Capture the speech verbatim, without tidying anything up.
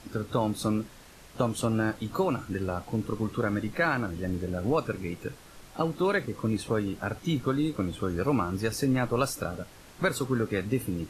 Thompson, Thompson icona della controcultura americana negli anni della Watergate, autore che con i suoi articoli, con i suoi romanzi ha segnato la strada verso quello che è definito